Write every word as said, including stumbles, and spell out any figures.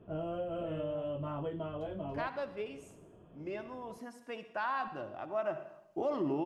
Ah, Marley, Marley, Marley. Cada vez menos respeitada. Agora, ô louco.